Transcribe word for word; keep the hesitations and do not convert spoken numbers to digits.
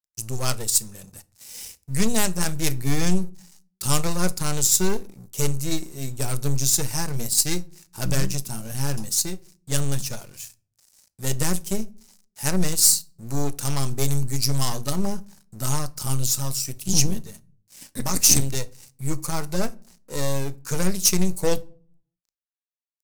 duvar resimlerinde. Günlerden bir gün Tanrılar Tanrısı kendi yardımcısı Hermes'i, haberci Tanrı Hermes'i yanına çağırır. Ve der ki, Hermes bu tamam benim gücümü aldı ama daha tanrısal süt içmedi. Bak şimdi yukarıda e, kraliçenin kol